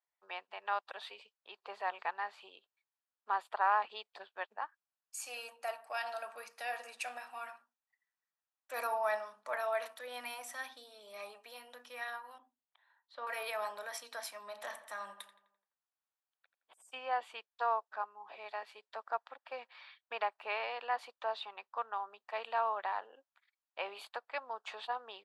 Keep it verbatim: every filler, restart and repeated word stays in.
venden otros y, y te salgan así más trabajitos, ¿verdad? Sí, tal cual, no lo pudiste haber dicho mejor. Pero bueno, por ahora estoy en esas y ahí viendo qué hago, sobrellevando la situación mientras tanto. Sí, así toca, mujer, así toca porque mira que la situación económica y laboral, he visto que muchos amigos